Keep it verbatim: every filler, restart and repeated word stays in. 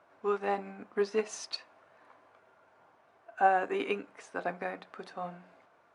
will then resist uh, the inks that I'm going to put on.